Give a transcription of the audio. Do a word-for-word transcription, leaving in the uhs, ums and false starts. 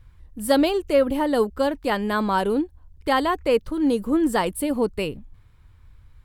जमेल तेवढ्या लवकर त्यांना मारून त्याला तेथून निघून जायचे होते.